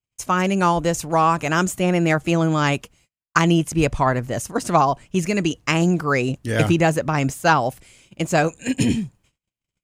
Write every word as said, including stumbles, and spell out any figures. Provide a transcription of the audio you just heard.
finding all this rock, and I'm standing there feeling like I need to be a part of this. First of all, he's going to be angry yeah. if he does it by himself. And so